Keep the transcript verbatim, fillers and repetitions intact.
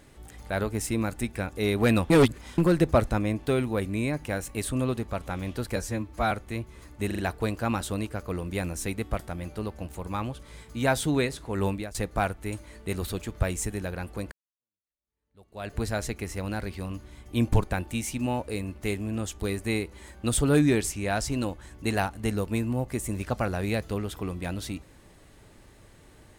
Claro que sí, Martica. Eh, bueno, tengo el departamento del Guainía, que es uno de los departamentos que hacen parte de la cuenca amazónica colombiana. Seis departamentos lo conformamos y a su vez Colombia hace parte de los ocho países de la gran cuenca, lo cual pues hace que sea una región importantísimo en términos pues de no solo de biodiversidad, sino de, la, de lo mismo que significa para la vida de todos los colombianos y